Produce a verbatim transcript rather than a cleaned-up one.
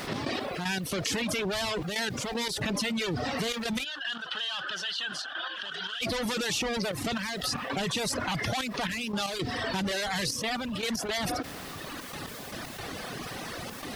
And for Treaty, well, their troubles continue. They remain in the playoff positions, but right over their shoulder. Finn Harps are just a point behind now, and there are seven games left.